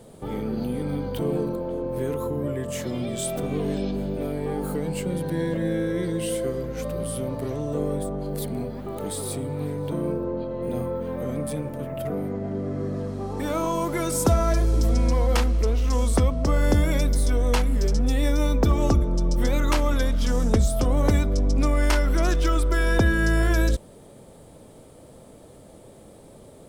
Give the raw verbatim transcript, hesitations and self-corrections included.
Я не надолго вверху лечу, не стоит, но я хочу сберечь все, что забралось в тьму. Прости мой дом, но один патрон. Я угасаю вновь, прошу забыть все. Я ненадолго вверху лечу, не стоит, но я хочу сберечь.